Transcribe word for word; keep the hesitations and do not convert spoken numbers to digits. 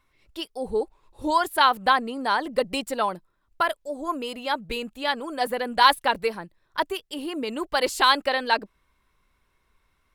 ਕੀ ਉਹ ਹੋਰ ਸਾਵਧਾਨੀ ਨਾਲ ਗੱਡੀ ਚੱਲਾਉਣ, ਪਰ ਉਹ ਮੇਰੀਆਂ ਬੇਨਤੀਆਂ ਨੂੰ ਨਜ਼ਰਅੰਦਾਜ਼ ਕਰਦੇ ਹਨ ਅਤੇ ਇਹ ਮੈਨੂੰ ਪਰੇਸ਼ਾਨ ਕਰਨ ਲੱਗ